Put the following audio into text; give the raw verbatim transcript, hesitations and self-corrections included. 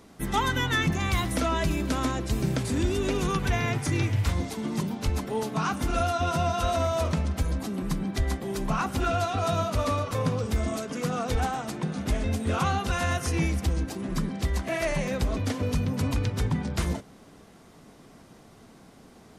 More than I can ask or imagine. Too plenty. Overflow. Overflow. Lord, your love and your mercy. Hey,